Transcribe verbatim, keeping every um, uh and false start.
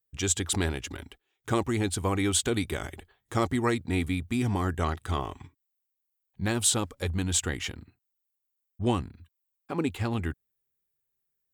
Logistics Management, Comprehensive Audio Study Guide, copyright Navy B M R dot com. NAVSUP Administration. one. How many calendar